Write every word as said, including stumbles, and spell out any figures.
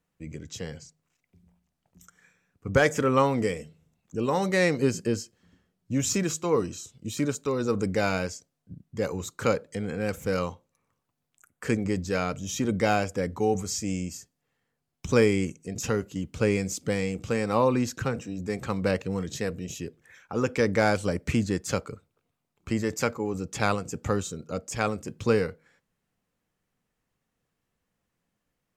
we get a chance. But back to the long game. The long game is is you see the stories. You see the stories of the guys that was cut in the N F L, couldn't get jobs. You see the guys that go overseas, play in Turkey, play in Spain, play in all these countries, then come back and win a championship. I look at guys like P J Tucker. P J Tucker was a talented person, a talented player.